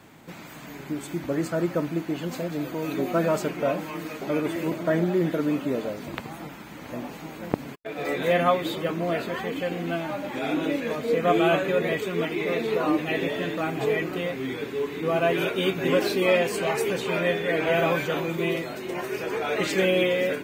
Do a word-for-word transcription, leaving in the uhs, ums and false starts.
कि उसकी बड़ी सारी कॉम्प्लिकेशंस हैं जिनको रोका जा सकता है अगर उसको टाइमली इंटरवीन किया जाएगा। वेयर हाउस जम्मू एसोसिएशन सेवा भारती और national medical management plan J and के द्वारा ये एक दिवसीय स्वास्थ्य शिविर वेयर हाउस जम्मू में पिछले